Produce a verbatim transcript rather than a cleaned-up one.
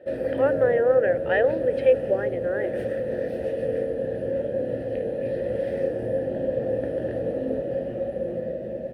On my honor, I only take wine and ice.